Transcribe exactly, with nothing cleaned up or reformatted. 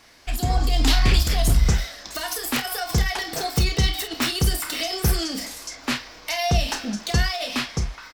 So um den Tag nicht triffst. Was ist das auf deinem Profilbild für ein fieses Grinsen? Ey, geil!